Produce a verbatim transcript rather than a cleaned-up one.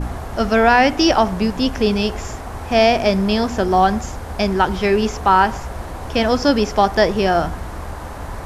A variety of beauty clinics, hair and nail salons, and luxury spas can also be spotted here.